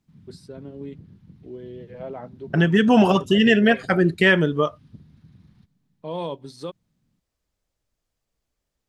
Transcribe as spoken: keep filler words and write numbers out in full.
والثانوي؟ وهل يعني عندكم بيبقوا حاجة مغطيين تانية المنحة غير؟ بالكامل بقى؟ اه بالظبط.